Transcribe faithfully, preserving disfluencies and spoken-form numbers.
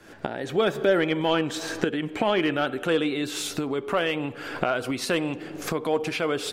Uh, it's worth bearing in mind that implied in that clearly is that we're praying uh, as we sing for God to show us